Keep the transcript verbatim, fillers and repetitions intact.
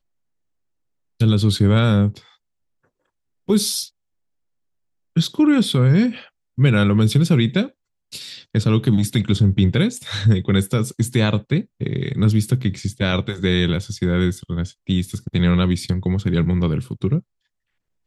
de la sociedad. Pues es curioso, ¿eh? Mira, lo mencionas ahorita, es algo que he visto incluso en Pinterest, con estas, este arte. Eh, ¿no has visto que existe artes de las sociedades renacentistas que tenían una visión cómo sería el mundo del futuro?